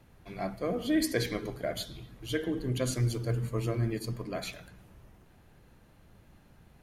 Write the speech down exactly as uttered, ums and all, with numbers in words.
Na to, że jesteśmy pokraczni — rzekł tymczasem zatrwożony nieco Podlasiak.